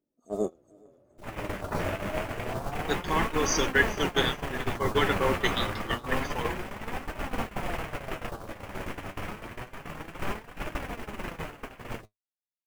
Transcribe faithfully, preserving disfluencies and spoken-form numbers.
Uh, The thought was so dreadful to have completely forgot about the environment for